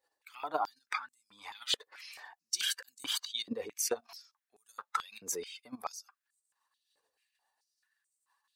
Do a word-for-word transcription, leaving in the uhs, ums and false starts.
gerade eine Pandemie herrscht, dicht an dicht hier in der Hitze oder drängen sich im Wasser.